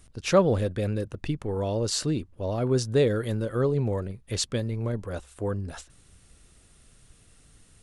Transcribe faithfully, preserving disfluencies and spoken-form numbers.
The trouble had been that the people were all asleep, while I was there in the early morning, expending my breath for nothing.